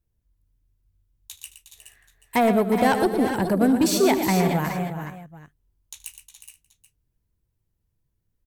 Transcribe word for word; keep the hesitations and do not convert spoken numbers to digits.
Ayaba guda uku a gaban bishiyar ayaba.